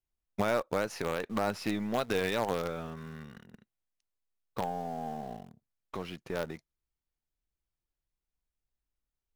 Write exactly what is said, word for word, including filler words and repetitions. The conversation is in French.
Ouais, ouais, c'est vrai. Bah, c'est moi d'ailleurs, euh, quand, quand j'étais à l'école.